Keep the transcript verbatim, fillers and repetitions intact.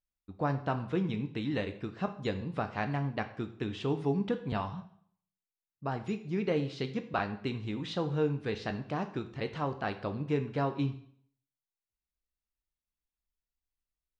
quan tâm với những tỷ lệ cược hấp dẫn và khả năng đặt cược từ số vốn rất nhỏ. Bài viết dưới đây sẽ giúp bạn tìm hiểu sâu hơn về sảnh cá cược thể thao tại cổng game Goin.